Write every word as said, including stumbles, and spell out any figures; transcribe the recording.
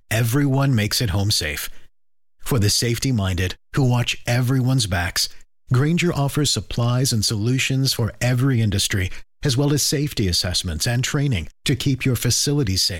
everyone makes it home safe. For the safety-minded who watch everyone's backs, Grainger offers supplies and solutions for every industry, as well as safety assessments and training to keep your facilities safe.